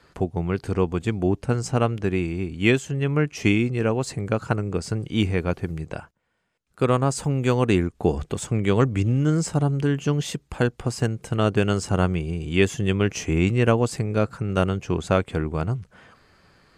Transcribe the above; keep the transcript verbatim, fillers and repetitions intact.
복음을 들어보지 못한 사람들이 예수님을 죄인이라고 생각하는 것은 이해가 됩니다. 그러나 성경을 읽고 또 성경을 믿는 사람들 중 십팔 퍼센트나 되는 사람이 예수님을 죄인이라고 생각한다는 조사 결과는